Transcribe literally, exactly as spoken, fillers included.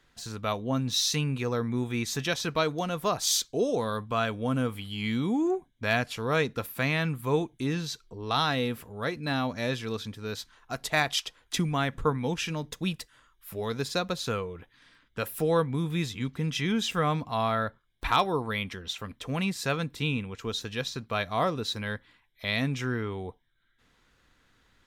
This is about one singular movie suggested by one of us, or by one of you. That's right, the fan vote is live right now as you're listening to this, attached to my promotional tweet for this episode. The four movies you can choose from are Power Rangers from twenty seventeen, which was suggested by our listener, Andrew.